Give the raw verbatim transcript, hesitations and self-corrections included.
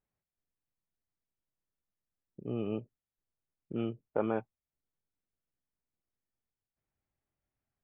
امم. امم. تمام.